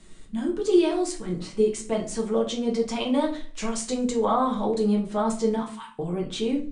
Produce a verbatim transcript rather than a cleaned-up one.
Nobody else went to the expense of lodging a detainer, trusting to our holding him fast enough, I warrant you.